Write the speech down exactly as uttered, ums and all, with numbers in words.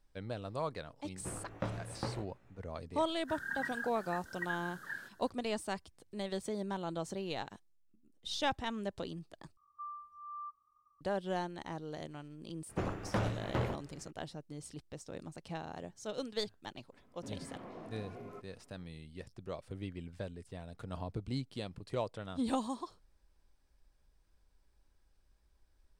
mellandagarna. Och Exakt. Det är så bra idé. Håll er borta från gågatorna. Och med det sagt, när vi säger mellandagsrea, köp hem det på internet. Dörren eller någon Instabox eller någonting sånt där så att ni slipper stå i en massa köer. Så undvik människor och trängsel. Det, det stämmer ju jättebra för vi vill väldigt gärna kunna ha publik igen på teatrarna. Ja.